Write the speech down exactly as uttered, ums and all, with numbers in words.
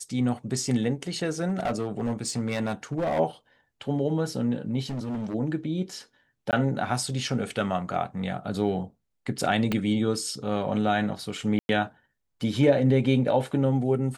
die noch ein bisschen ländlicher sind, also wo noch ein bisschen mehr Natur auch drumherum ist und nicht in so einem Wohngebiet, dann hast du die schon öfter mal im Garten, ja. Also gibt es einige Videos äh, online auf Social Media, die hier in der Gegend aufgenommen wurden